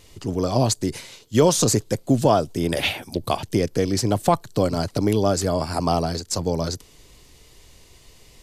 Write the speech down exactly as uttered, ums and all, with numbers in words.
luvulle asti, jossa sitten kuvailtiin muka tieteellisinä faktoina, että millaisia on hämäläiset, savolaiset,